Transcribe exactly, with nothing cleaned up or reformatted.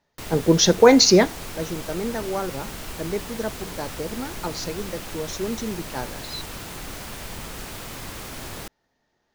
En conseqüència, l'Ajuntament de Gualba també podrà portar a terme el seguit d'actuacions indicades.